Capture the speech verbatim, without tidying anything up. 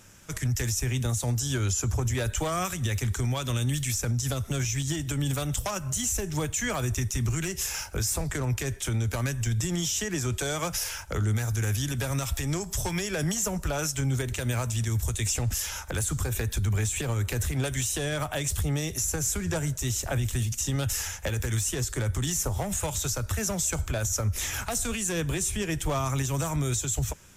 Qu'une telle série d'incendies se produit à Thouars. Il y a quelques mois, dans la nuit du samedi vingt-neuf juillet deux mille vingt-trois, dix-sept voitures avaient été brûlées sans que l'enquête ne permette de dénicher les auteurs. Le maire de la ville, Bernard Pénaud, promet la mise en place de nouvelles caméras de vidéoprotection. La sous-préfète de Bressuire, Catherine Labussière, a exprimé sa solidarité avec les victimes. Elle appelle aussi à ce que la police renforce sa présence sur place. À Cerizay, Bressuire et Thouars, les gendarmes se sont